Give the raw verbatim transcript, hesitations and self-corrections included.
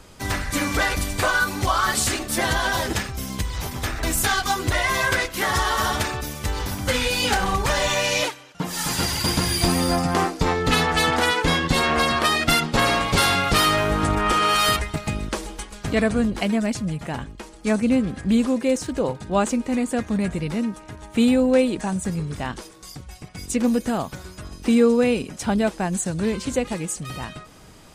Direct from Washington, Voice of America, V O A. 여러분 안녕하십니까? 여기는 미국의 수도 워싱턴에서 보내드리는 V O A 방송입니다. 지금부터 V O A 저녁 방송을 시작하겠습니다.